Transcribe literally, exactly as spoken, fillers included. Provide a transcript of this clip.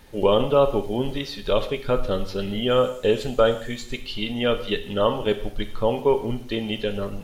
Ruanda, Burundi, Südafrika, Tansania, Elfenbeinküste, Kenia, Vietnam, Republik Kongo und den Niederlanden.